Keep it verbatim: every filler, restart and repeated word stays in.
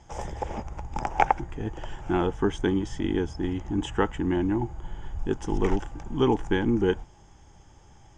Okay, now the first thing you see is the instruction manual. It's a little little thin, but